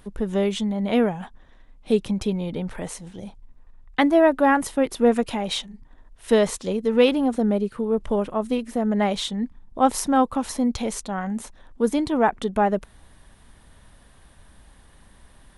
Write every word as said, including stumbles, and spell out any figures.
perversion and error," he continued impressively, "and there are grounds for its revocation. Firstly, the reading of the medical report of the examination of Smelkoff's intestines was interrupted by the